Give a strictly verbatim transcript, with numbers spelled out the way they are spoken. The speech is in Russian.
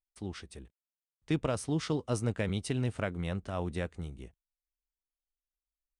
Слушатель, ты прослушал ознакомительный фрагмент аудиокниги.